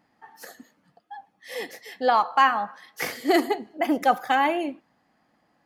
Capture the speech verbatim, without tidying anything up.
หลอกเปล่า แต่งกับใคร